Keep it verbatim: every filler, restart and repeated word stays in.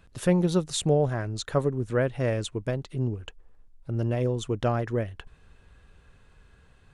The fingers of the small hands, covered with red hairs, were bent inward, and the nails were dyed red.